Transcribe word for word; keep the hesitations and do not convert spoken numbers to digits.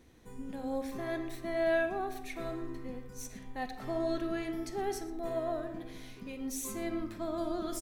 No fanfare of trumpets at cold winter's morn, in simple